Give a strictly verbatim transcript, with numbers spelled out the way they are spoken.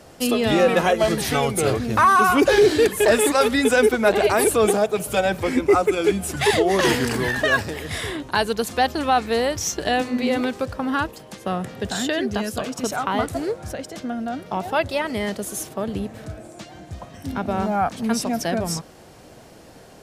Ja. Wir, wir halten uns Schnauze. Okay. Ah, es war wie in seinem Film, er hatte Angst und hat uns dann einfach im Adrenalin zu Boden gesungen. Also das Battle war wild, ähm, wie ihr mitbekommen habt. So, bitteschön, darfst du auch kurz halten. Soll ich dich machen dann? Oh, voll gerne, das ist voll lieb. Aber ja, ich kann es auch selber kurz. machen.